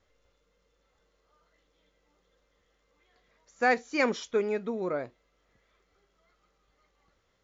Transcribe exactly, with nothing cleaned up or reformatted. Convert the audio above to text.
Совсем что не дура.